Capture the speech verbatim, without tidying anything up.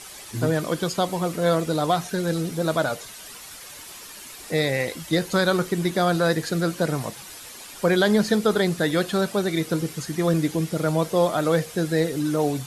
Uh-huh. Habían ocho sapos alrededor de la base del, del aparato. Eh, y estos eran los que indicaban la dirección del terremoto. Por el año ciento treinta y ocho después de Cristo, el dispositivo indicó un terremoto al oeste de Loudun.